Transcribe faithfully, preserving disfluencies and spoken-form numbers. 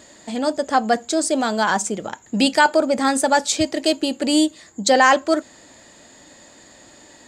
बहनों तथा बच्चों से मांगा आशीर्वाद। बीकापुर विधानसभा क्षेत्र के पिपरी जलालपुर